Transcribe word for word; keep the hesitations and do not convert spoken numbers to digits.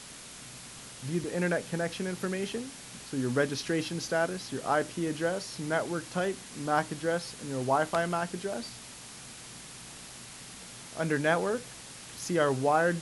View the internet connection information, so your registration status, your I P address, network type, M A C address, and your Wi-Fi M A C address. Under network, see our wired